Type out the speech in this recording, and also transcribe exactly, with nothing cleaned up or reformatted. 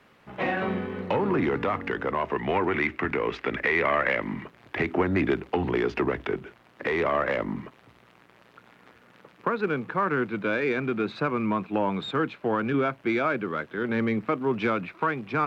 Only your doctor can offer more relief per dose than A R M. Take when needed, only as directed. A R M. President Carter today ended a seven-month-long search for a new F B I director, naming federal judge Frank Johnson